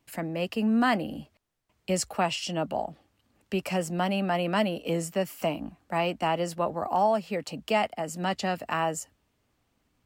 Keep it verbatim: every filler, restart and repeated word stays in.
from making money is questionable, because money, money, money is the thing, right? That is what we're all here to get as much of as